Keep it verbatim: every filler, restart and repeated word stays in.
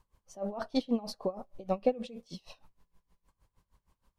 Savoir qui finance quoi et dans quel objectif.